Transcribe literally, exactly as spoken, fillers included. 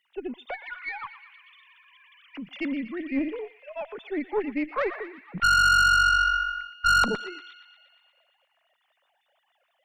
Continue bringing opportunity for the people.